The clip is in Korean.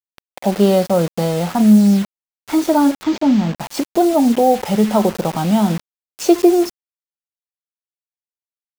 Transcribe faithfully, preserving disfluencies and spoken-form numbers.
거기에서 이제 한, 한 시간, 한 시간이 아니라 십 분 정도 배를 타고 들어가면 시진지